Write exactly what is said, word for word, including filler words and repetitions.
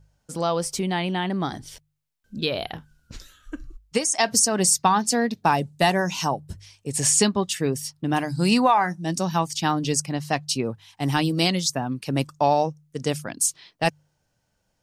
as low as two ninety-nine a month. Yeah. This episode is sponsored by BetterHelp. It's a simple truth. No matter who you are, mental health challenges can affect you, and how you manage them can make all the difference. That's